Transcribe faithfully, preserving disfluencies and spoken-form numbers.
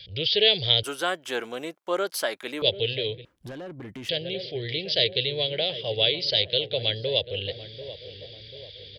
दुसऱ्या म्हाझुजांत जर्मनीत परत सायकली वापरल्यो जाल्यार ब्रिटिशांनी फोल्डिंग सायकलीं वांगडा हवाई सायकल कमांडो वापरले.